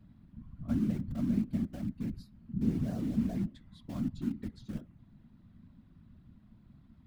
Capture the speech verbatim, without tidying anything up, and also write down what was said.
Unlike American pancakes, they have a light, spongy texture.